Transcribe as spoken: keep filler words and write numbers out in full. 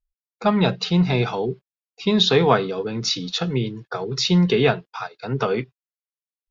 今日天氣好，天水圍游泳池出面九千幾人排緊隊